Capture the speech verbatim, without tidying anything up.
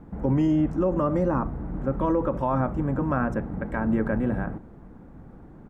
ผมมีโรคนอนไม่หลับแล้วก็โรคกระเพาะครับที่มันก็มาจากอาการเดียวกันนี่แหละฮะ